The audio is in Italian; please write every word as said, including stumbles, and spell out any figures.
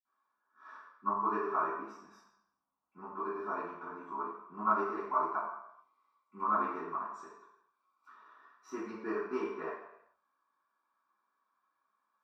Non potete fare business, non potete fare gli imprenditori, non avete le qualità, non avete il mindset. Se vi perdete